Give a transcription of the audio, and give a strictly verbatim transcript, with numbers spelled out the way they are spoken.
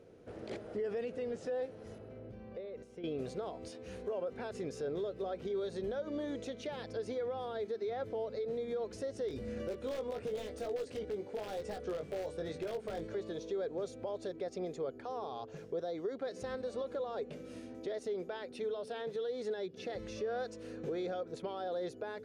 Do you have anything to say? It seems not. Robert Pattinson looked like he was in no mood to chat as he arrived at the airport in New York City. The glum-looking actor was keeping quiet after reports that his girlfriend Kristen Stewart was spotted getting into a car with a Rupert Sanders lookalike. Jetting back to Los Angeles in a check shirt, we hope the smile is back